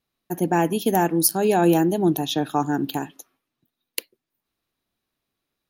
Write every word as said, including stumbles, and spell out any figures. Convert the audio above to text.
قسمت بعدی که در روزهای آینده منتشر خواهم کرد